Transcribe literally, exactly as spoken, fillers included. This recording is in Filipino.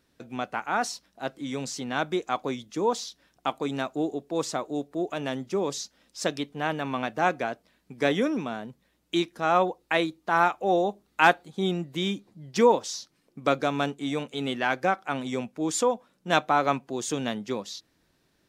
Mataas at iyong sinabi, ako'y Diyos, ako'y nauupo sa upuan ng Diyos sa gitna ng mga dagat, gayunman, ikaw ay tao at hindi Diyos, bagaman iyong inilagak ang iyong puso na parang puso ng Diyos.